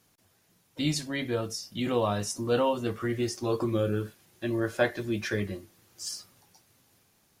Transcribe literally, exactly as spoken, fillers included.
These rebuilds utilized little of the previous locomotive and were effectively trade-ins.